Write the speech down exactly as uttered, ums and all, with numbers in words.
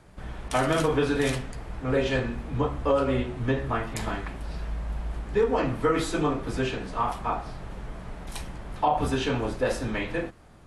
I remember visiting Malaysia in early, mid nineteen nineties. They were in very similar positions as us. Our position was decimated.